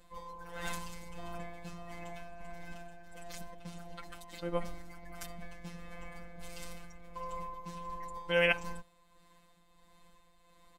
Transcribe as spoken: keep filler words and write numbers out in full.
Ahí va. Mira, mira.